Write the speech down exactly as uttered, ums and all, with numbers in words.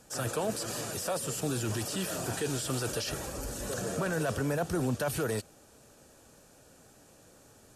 cinquante, et ça, ce sont des objectifs auxquels nous sommes attachés. Bueno, la primera pregunta, Florencia.